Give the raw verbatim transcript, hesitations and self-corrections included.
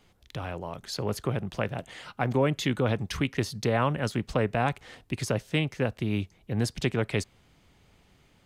dialogue. So let's go ahead and play that. I'm going to go ahead and tweak this down as we play back, because I think that the, in this particular case,